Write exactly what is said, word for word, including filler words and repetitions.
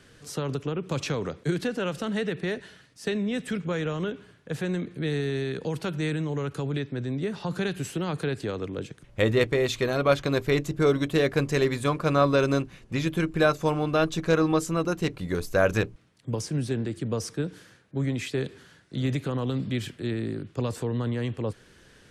sardıkları paçavra. Öte taraftan H D P'ye sen niye Türk bayrağını efendim e, ortak değerin olarak kabul etmedin diye hakaret üstüne hakaret yağdırılacak. H D P eş genel başkanı F tipi örgüte yakın televizyon kanallarının Dijitürk platformundan çıkarılmasına da tepki gösterdi. Basın üzerindeki baskı bugün işte yedi kanalın bir e, platformdan yayın platformundan